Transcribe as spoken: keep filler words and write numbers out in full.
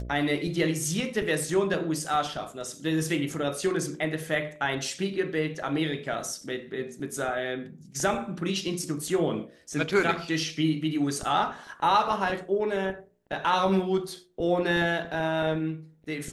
eine idealisierte Version der U S A schaffen. Das, deswegen, die Föderation ist im Endeffekt ein Spiegelbild Amerikas mit, mit, mit seinen gesamten politischen Institutionen. Sind Natürlich. praktisch wie, wie die U S A, aber halt ohne äh, Armut, ohne ähm, die